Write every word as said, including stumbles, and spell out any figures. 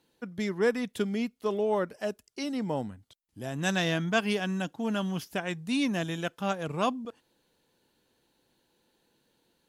should be ready to meet the Lord at any moment. لأننا ينبغي أن نكون مستعدين للقاء الرب